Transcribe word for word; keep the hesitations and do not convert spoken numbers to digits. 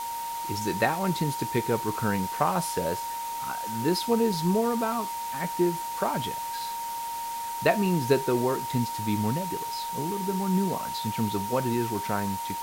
is that that one tends to pick up recurring process. Uh, this one is more about active projects. That means that the work tends to be more nebulous, a little bit more nuanced in terms of what it is we're trying to